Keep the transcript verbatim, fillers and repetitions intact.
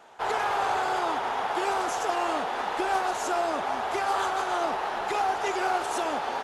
Grosso! Grosso! Gol! Gol di Grosso!